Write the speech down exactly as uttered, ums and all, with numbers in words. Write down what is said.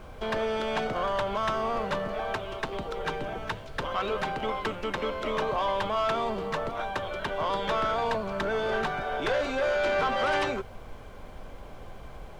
I love you do do do do do on my own, on my own, yeah, yeah, yeah. I'm praying.